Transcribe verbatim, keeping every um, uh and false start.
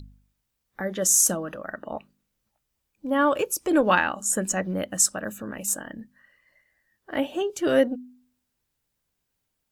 are just so adorable. Now, it's been a while since I've knit a sweater for my son. I hate to admit